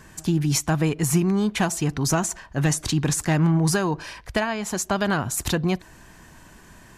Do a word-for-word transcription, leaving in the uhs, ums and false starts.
Výstavy Zimní čas je tu zas ve Stříbrském muzeu, která je sestavena z předmětů